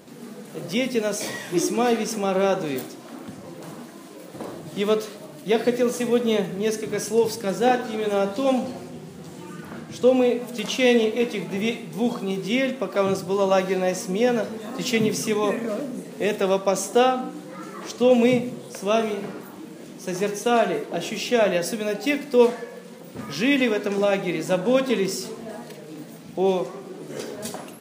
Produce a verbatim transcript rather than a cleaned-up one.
Дети нас весьма и весьма радуют. И вот я хотел сегодня несколько слов сказать именно о том, что мы в течение этих двух недель, пока у нас была лагерная смена, в течение всего этого поста, что мы с вами созерцали, ощущали, особенно те, кто жили в этом лагере, заботились о